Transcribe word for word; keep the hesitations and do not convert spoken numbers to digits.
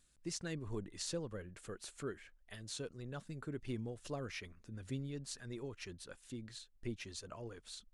This neighbourhood is celebrated for its fruit, and certainly nothing could appear more flourishing than the vineyards and the orchards of figs, peaches and olives.